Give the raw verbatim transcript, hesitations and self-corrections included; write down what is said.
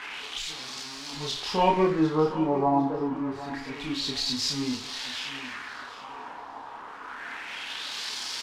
was probably written around eighteen sixty-two sixty-three.